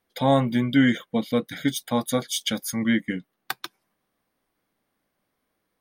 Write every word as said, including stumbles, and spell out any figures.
Тоо нь дэндүү их болоод дахиж тооцоолж чадсангүй гэв.